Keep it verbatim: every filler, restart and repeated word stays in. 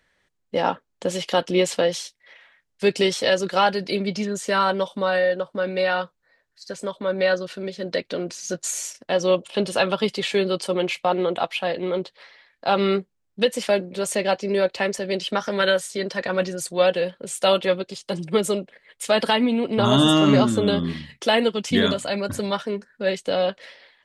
ja, das ich gerade lese, weil ich wirklich, also gerade irgendwie dieses Jahr noch mal, noch mal mehr, ich das noch mal mehr so für mich entdeckt und sitz, also finde es einfach richtig schön so zum Entspannen und Abschalten und ähm, witzig, weil du hast ja gerade die New York Times erwähnt. Ich mache immer das jeden Tag einmal dieses Wordle. Es dauert ja wirklich dann nur so ein, zwei, drei Minuten, aber es ist bei mir auch so eine Ah, kleine Routine, das ja. einmal zu machen, weil ich da